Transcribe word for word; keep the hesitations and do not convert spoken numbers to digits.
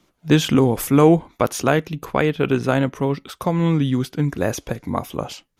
This lower flow, but slightly quieter design approach is commonly used in glass pack mufflers.